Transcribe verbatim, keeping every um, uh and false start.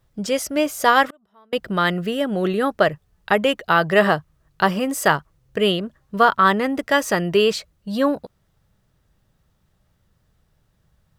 जिसमें सार्वभौमिक मानवीय मूल्यों पर, अडिग आग्रह, अहिंसा, प्रेम व आनंद का संदेश यूं